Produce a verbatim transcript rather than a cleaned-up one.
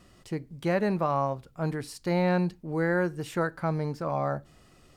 to get involved, understand where the shortcomings are,